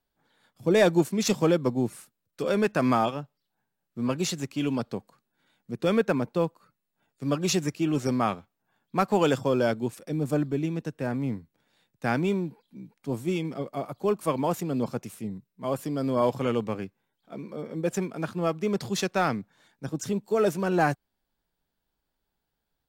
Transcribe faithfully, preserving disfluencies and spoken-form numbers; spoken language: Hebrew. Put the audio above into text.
חולי הגוף, מי שחולה בגוף, תואם את המר ומרגיש את זה כאילו מתוק. ותואם את המתוק ומרגיש את זה כאילו זה מר. מה קורה לחולי הגוף? הם מבלבלים את הטעמים. טעמים טובים, הכל כבר, מה עושים לנו החטיפים? מה עושים לנו האוכל הלא בריא? בעצם אנחנו מאבדים את תחוש הטעם. אנחנו צריכים כל הזמן לה...